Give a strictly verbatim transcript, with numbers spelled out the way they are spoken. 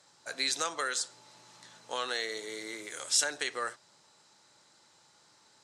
these numbers on a sandpaper